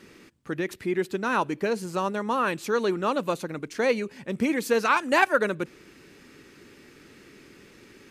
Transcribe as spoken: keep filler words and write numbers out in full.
predicts Peter's denial because this is on their mind. Surely none of us are going to betray you. And Peter says, I'm never going to betray you.